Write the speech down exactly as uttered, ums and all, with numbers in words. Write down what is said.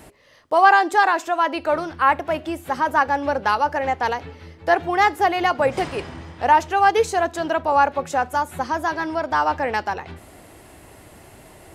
पवारांच्या राष्ट्रवादीकडून आठ पैकी सहा जागांवर दावा करण्यात आलाय, तर पुण्यात झालेल्या बैठकीत राष्ट्रवादी शरदचंद्र पवार पक्षाचा सहा जागांवर दावा करण्यात आलाय।